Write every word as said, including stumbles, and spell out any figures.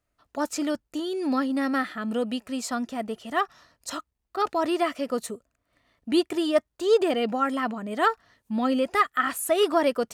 पछिल्लो तिन महिनामा हाम्रो बिक्री सङ्ख्या देखेर छक्क परिराखेको छु। बिक्री यति धेरै बढ्ला भनेर मैले त आशै गरेको थिइनँ।